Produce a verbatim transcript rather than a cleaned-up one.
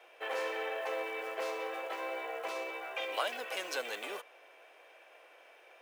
Mind the pins on the new